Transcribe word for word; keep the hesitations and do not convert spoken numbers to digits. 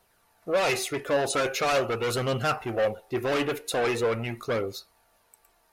Rice recalls her childhood as an unhappy one, devoid of toys or new clothes.